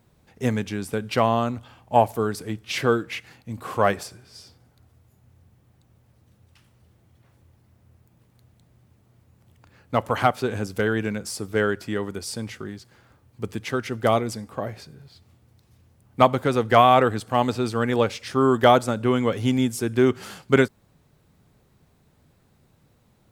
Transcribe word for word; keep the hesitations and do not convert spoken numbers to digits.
images that John offers a church in crisis. Now, perhaps it has varied in its severity over the centuries, but the church of God is in crisis. Not because of God or his promises or any less true, or God's not doing what he needs to do, but it's